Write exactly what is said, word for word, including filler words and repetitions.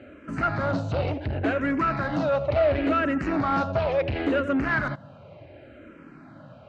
It's not the same. Every word that you're floating right into my bag doesn't matter.